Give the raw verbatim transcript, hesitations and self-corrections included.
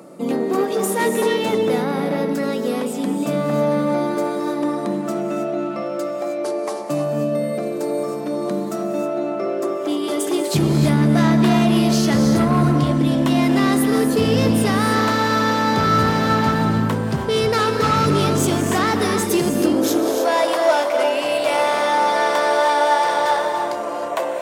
Любовью согрета родная земля. Если в чудо поверишь, оно непременно случится и наполнит всю радостью душу твою.